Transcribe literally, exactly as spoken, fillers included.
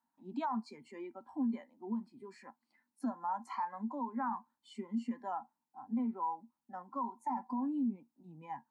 一定要解决一个痛点的一个问题，就是怎么才能够让玄学的呃内容能够在公益里里面